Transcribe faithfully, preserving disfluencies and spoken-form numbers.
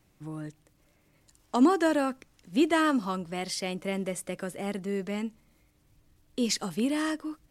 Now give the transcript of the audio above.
volt. A madarak vidám hangversenyt rendeztek az erdőben, és a virágok